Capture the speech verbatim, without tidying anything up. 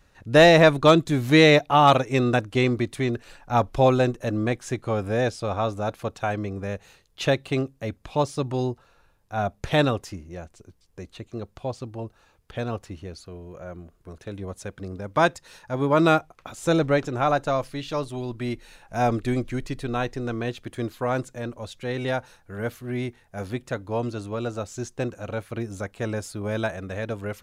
They have gone to V A R in that game between uh, Poland and Mexico there. So how's that for timing there? Checking a possible uh, penalty. Yeah, it's, it's, they're checking a possible penalty here. So um, we'll tell you what's happening there. But uh, we want to celebrate and highlight our officials who will be um, doing duty tonight in the match between France and Australia. Referee uh, Victor Gomes, as well as assistant referee Zakele Suela, and the head of referee